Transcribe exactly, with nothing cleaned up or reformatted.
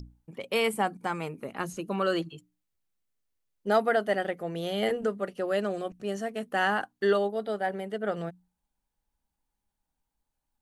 Exactamente, así como lo dijiste. No, pero te la recomiendo porque, bueno, uno piensa que está loco totalmente, pero no.